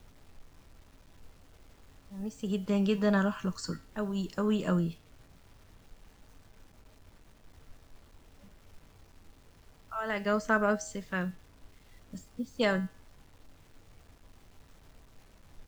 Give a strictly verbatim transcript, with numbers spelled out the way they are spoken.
أنا نفسي جدا جدا اروح الاقصر قوي قوي قوي. اه لا، الجو صعب قوي في الصيف فعلا. بس نفسي قوي.